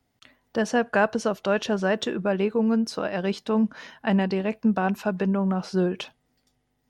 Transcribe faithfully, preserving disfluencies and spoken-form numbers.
Deshalb gab es auf deutscher Seite Überlegungen zur Errichtung einer direkten Bahnverbindung nach Sylt.